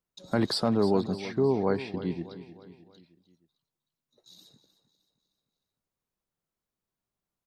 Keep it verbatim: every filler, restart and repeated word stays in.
Alexandra was not sure why she did it.